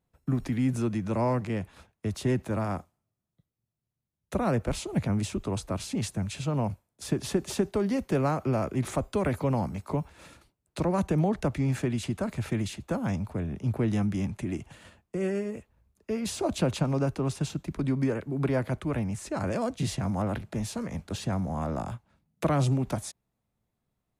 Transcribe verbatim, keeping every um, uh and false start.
l'utilizzo di droghe, eccetera, tra le persone che hanno vissuto lo Star System. Ci sono, se, se, se togliete la, la, il fattore economico, trovate molta più infelicità che felicità in, quel, in quegli ambienti lì. E, e i social ci hanno dato lo stesso tipo di ubri- ubriacatura iniziale. Oggi siamo al ripensamento, siamo alla trasmutazione.